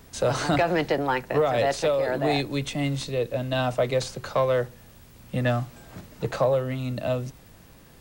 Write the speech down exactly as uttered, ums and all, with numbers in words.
So the government didn't like that, right. so that took so care of that. We, we changed it enough. I guess the color, you know, the coloring of